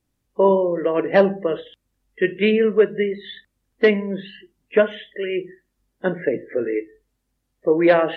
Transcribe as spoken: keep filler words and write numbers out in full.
Oh, Lord, help us to deal with these things justly and faithfully, for we ask